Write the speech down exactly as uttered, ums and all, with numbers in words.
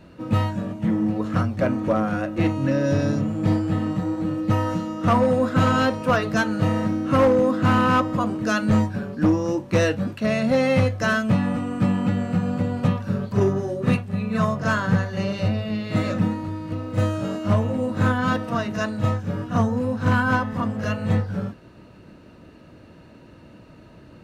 อยู่ห่างกันกว่าเอ็ดหนึ่งเฮาหาช่วยกันเฮาหาพร้อมกันลูกเกิดแค่กังกูวิกโยกาแล้วเฮาหาช่วยกันเฮาหาพร้อมกัน